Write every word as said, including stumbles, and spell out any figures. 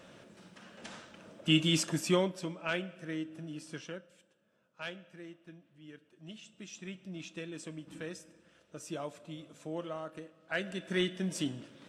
Die Diskussion zum Eintreten ist erschöpft. Eintreten wird nicht bestritten. Ich stelle somit fest, dass Sie auf die Vorlage eingetreten sind.